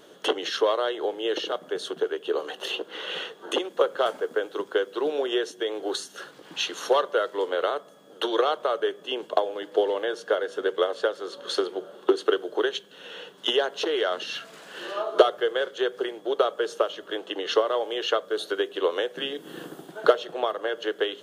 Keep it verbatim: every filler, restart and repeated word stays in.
Timișoara ai o mie șapte sute de kilometri. Din păcate, pentru că drumul este îngust și foarte aglomerat, durata de timp a unui polonez care se deplasează spre București e aceeași. Dacă merge prin Budapesta și prin Timișoara, o mie șapte sute de kilometri, ca și cum ar merge pe aici.